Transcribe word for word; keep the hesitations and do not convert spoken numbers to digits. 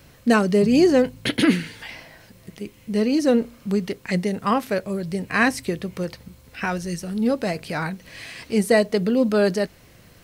Now, the reason, the, the reason we d I didn't offer or didn't ask you to put houses on your backyard is that the bluebirds are